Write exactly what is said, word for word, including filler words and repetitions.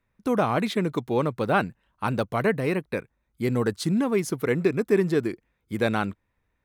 படத்தோட ஆடிஷனுக்கு போனப்ப தான் அந்த பட டைரக்டர் என்னோட சின்ன வயசு ஃப்ரெண்டுனு தெரிஞ்சது. இத நான்